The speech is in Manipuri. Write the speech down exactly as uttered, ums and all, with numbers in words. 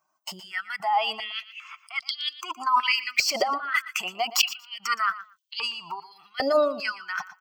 ꯍꯤ ꯑꯃꯗ ꯑꯩꯅ ꯑꯦꯠꯂꯥꯟꯇꯤꯛ ꯅꯣꯡꯂꯩ ꯅꯨꯡꯁꯤꯠ ꯑꯃ ꯊꯦꯡꯅꯈꯤꯕ ꯑꯗꯨꯅ ꯑꯩꯕꯨ ꯃꯅꯨꯡ ꯌꯧꯅ